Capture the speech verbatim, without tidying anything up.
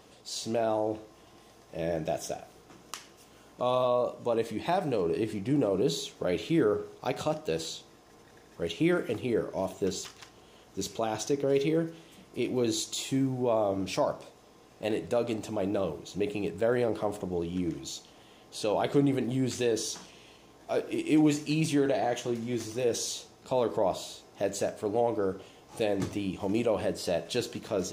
smell, and that's that. Uh, but if you have noticed, if you do notice, right here, I cut this, right here and here, off this this plastic right here. It was too um, sharp, and it dug into my nose, making it very uncomfortable to use. So I couldn't even use this. Uh, it, it was easier to actually use this Color Cross headset for longer than the Homedo headset, just because